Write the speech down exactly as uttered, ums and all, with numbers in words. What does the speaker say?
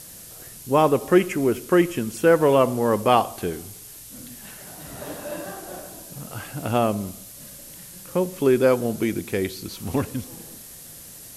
While the preacher was preaching, several of them were about to. Um, hopefully that won't be the case this morning.